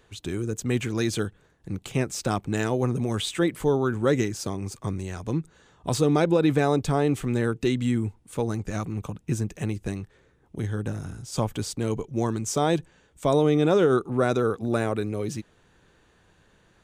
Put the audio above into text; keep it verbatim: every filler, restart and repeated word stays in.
do. That's Major Lazer and Can't Stop Now, one of the more straightforward reggae songs on the album. Also, My Bloody Valentine from their debut full-length album called Isn't Anything. We heard uh, Soft as Snow but Warm Inside, following another rather loud and noisy